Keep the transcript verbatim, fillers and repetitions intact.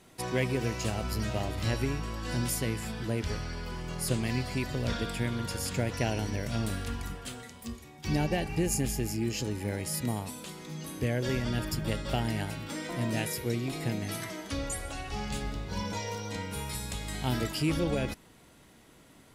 Regular jobs involve heavy, unsafe labor, so many people are determined to strike out on their own. Now that business is usually very small, barely enough to get by on, and that's where you come in. On the Kiva website,